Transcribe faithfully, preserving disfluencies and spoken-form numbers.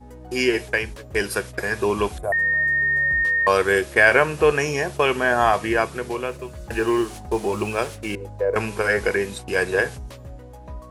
ही एक टाइम पे खेल सकते हैं, दो लोग साथ। और कैरम तो नहीं है, पर मैं हाँ अभी आपने बोला तो मैं जरूर उसको बोलूँगा कि कैरम का एक अरेंज किया जाए।